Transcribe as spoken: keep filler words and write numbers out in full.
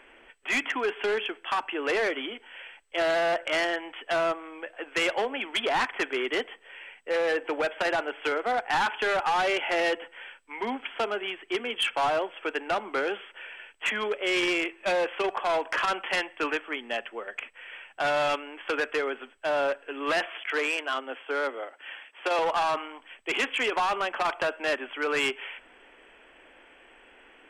due to a surge of popularity, uh, and um, they only reactivated uh, the website on the server after I had moved some of these image files for the numbers to a, a so-called content delivery network, um, so that there was uh, less strain on the server. So um, the history of online clock dot net is really